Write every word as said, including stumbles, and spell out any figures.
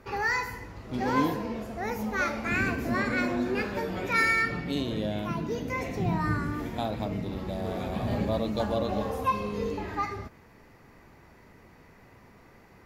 Terus, mm-hmm. terus, terus papa tua Aminah kencang. Iya. Kayak gitu Cila. Alhamdulillah. Barokah barokah.